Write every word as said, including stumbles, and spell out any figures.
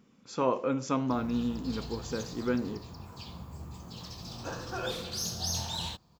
sort of earn some money in the process even if